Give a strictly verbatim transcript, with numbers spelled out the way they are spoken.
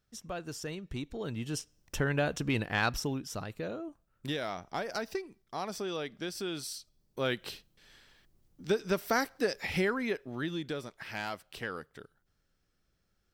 by the same people and you just turned out to be an absolute psycho? Yeah, I, I think, honestly, like, this is, like, the the fact that Harriet really doesn't have character.